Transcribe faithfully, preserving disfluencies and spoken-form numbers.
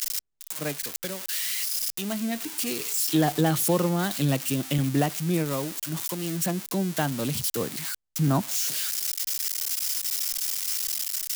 Correcto, pero imagínate que la, la forma en la que en Black Mirror nos comienzan contando la historia, ¿no?